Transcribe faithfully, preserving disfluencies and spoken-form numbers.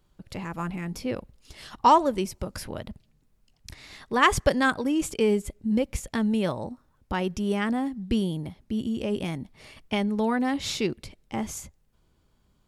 to have on hand too. All of these books would. Last but not least is Mix a Meal by Deanna Bean, B E A N, and Lorna Shute, S